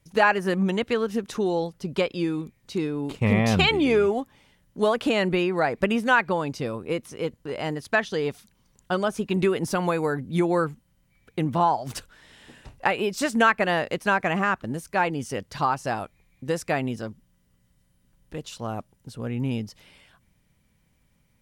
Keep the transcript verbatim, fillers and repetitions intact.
that is a manipulative tool to get you to can continue. Be. Well, it can be, right. But he's not going to. It's it, and especially if, unless he can do it in some way where you're involved. It's just not going to, it's not going to happen. This guy needs to toss out. This guy needs a bitch slap is what he needs.